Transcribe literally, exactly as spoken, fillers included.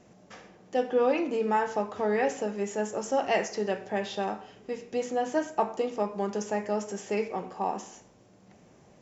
the growing demand for courier services also adds to the pressure with businesses opting for motorcycles to save on cost